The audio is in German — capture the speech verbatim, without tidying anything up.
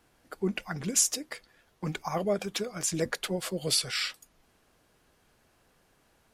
und Anglistik und arbeitete als Lektor für Russisch.